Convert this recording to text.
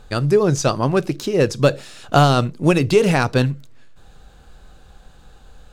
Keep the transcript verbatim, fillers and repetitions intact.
I'm doing something. I'm with the kids. But um, when it did happen,